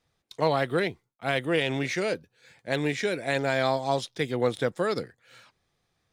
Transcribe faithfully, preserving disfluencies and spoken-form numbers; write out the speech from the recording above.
Oh, I agree. I agree, and we should, and we should, and I I'll I'll take it one step further.